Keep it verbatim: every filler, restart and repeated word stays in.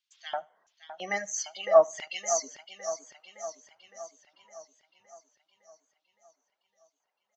Immensity of vacancy.